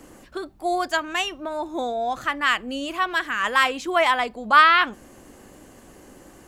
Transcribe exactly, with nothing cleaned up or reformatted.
คือกูจะไม่โมโหขนาดนี้ถ้ามหาลัยช่วยอะไรกูบ้าง